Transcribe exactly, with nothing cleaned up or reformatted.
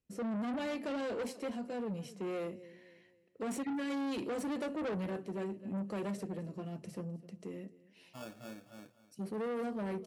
その名前から押して測るにして、忘れない、忘れた頃を狙ってだもう一回出してくれるのかなって思ってて。はいはいはい。そう、それをだから一